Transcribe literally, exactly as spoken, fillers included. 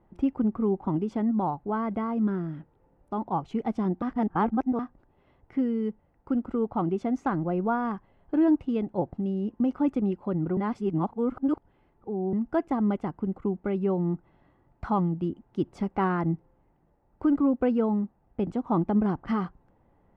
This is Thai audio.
ที่คุณครูของดิฉันบอกว่าได้มาต้องออกชื่ออาจารย์ป้ากันป้าบัดวะคือคุณครูของดิฉันสั่งไว้ว่าเรื่องเทียนอบนี้ไม่ค่อยจะมีคนรู้นะสิงอกรุกอูมก็จำมาจากคุณครูประยงทองดิกิจการคุณครูประยงเป็นเจ้าของตำรับค่ะ